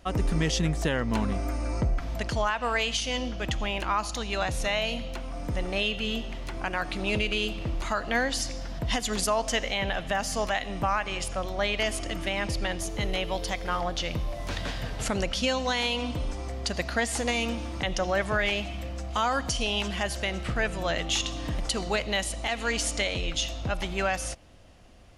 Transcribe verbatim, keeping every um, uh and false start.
At the commissioning ceremony, the collaboration between Austal U S A, the Navy, and our community partners has resulted in a vessel that embodies the latest advancements in naval technology. From the keel laying to the christening and delivery, our team has been privileged to witness every stage of the U S